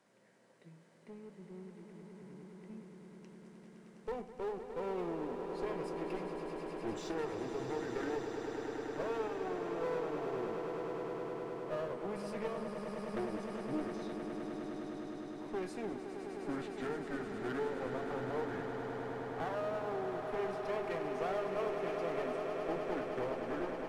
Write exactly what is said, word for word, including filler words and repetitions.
おうおうおう、サーマスピーキング。おっしゃ、お頑張りだよ。ああ、who is this again? Chris who? Chris Jenkins, nigga, another money. Oh, Chris Jenkins, I don't know Chris Jenkins. Oh my god, nigga.